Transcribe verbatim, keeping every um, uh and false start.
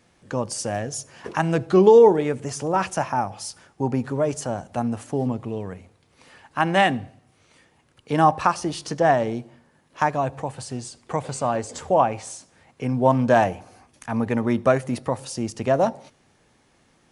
God says, and the glory of this latter house will be greater than the former glory. And then, in our passage today, Haggai prophesies, prophesies twice in one day. And we're going to read both these prophecies together.